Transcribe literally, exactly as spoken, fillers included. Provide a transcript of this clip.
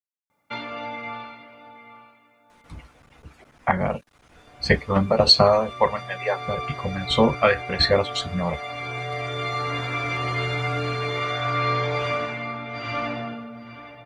Agar se quedó embarazada de forma inmediata y comenzó a despreciar a su señora.